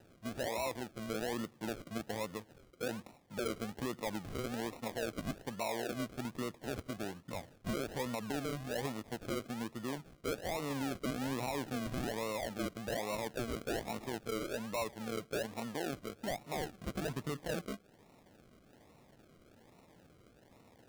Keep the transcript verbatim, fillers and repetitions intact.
die zou eigenlijk een behoorlijk vlucht moeten hebben om bij een club aan het onrust naar halve iets gebouwen om iets voor die club terug te doen. Nou, morgen naar binnen, morgen is het vervolging moeten doen. Of ga je nu op een nieuw huis in voor andere gebouwen uit om het te gaan zitten en buiten meer te gaan dozen. Nou, nou, dat komt de club open.